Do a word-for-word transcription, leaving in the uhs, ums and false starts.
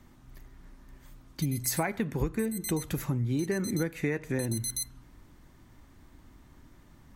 Die zweite Brücke durfte von jedem überquert werden.